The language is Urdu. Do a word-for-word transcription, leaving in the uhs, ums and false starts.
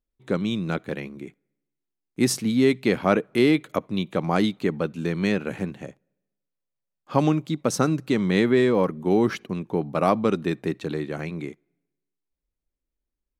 کمی نہ کریں گے، اس لیے کہ ہر ایک اپنی کمائی کے بدلے میں رہن ہے۔ ہم ان کی پسند کے میوے اور گوشت ان کو برابر دیتے چلے جائیں گے۔